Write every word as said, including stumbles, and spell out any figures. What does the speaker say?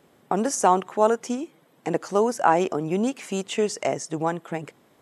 on the sound quality and a close eye on unique features as the One Crank.